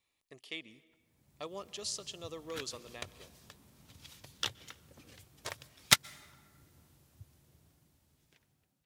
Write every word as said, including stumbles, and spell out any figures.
And Katie, I want just such another rose on the napkin.